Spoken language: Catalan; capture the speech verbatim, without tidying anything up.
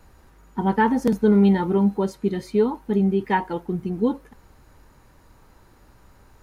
A vegades es denomina broncoaspiració per indicar que el contingut